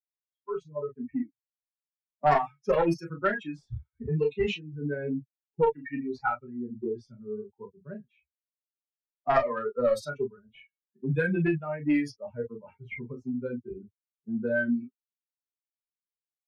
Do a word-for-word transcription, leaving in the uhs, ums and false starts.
personal to compute uh, to all these different branches in locations, and then core computing was happening in the data center or corporate branch, uh, or uh, central branch. And then in the mid nineties, the hypervisor was invented, and then